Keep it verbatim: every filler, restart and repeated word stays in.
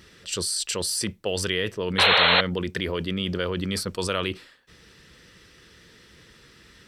čo, čo si pozrieť, lebo my sme tam, neviem, boli tri hodiny, dve hodiny sme pozerali